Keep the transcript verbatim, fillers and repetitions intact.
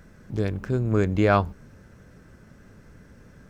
เดือนครึ่งหมื่นเดียว